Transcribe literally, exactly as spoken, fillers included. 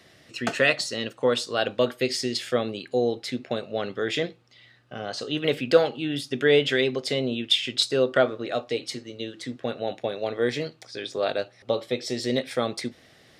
Three tracks, and of course a lot of bug fixes from the old two point one version. Uh, so even if you don't use the bridge or Ableton, you should still probably update to the new two point one point one version, because there's a lot of bug fixes in it from two.